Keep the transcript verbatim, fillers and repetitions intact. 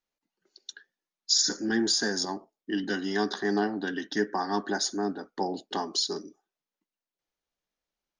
Cette même saison, il devient entraîneur de l'équipe en remplacement de Paul Thompson.